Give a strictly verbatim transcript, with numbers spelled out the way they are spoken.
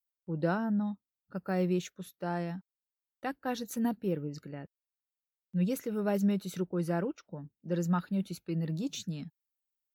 Куда оно? Какая вещь пустая? Так кажется на первый взгляд. Но если вы возьметесь рукой за ручку, да размахнетесь поэнергичнее,